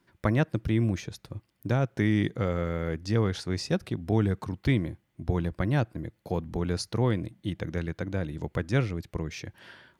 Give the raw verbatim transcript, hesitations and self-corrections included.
понятно преимущество. Да, ты э, делаешь свои сетки более крутыми, более понятными, код более стройный и так далее, и так далее. Его поддерживать проще.